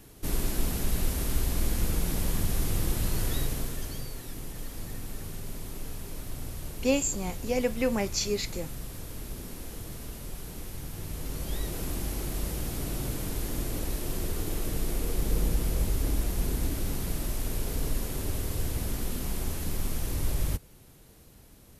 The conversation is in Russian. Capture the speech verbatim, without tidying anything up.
Песня «Я люблю мальчишки».